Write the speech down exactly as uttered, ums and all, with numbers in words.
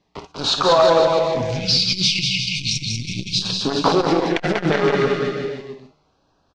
describe recorded